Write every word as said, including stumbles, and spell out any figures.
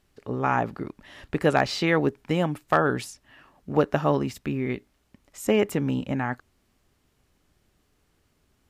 live group, because I share with them first what the Holy Spirit said to me in our